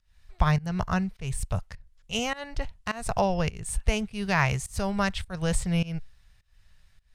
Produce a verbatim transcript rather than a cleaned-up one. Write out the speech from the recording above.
find them on Facebook. And as always, thank you guys so much for listening.